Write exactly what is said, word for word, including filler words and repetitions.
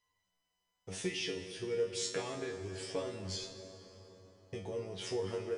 Officials who had absconded with funds. I think one was four hundred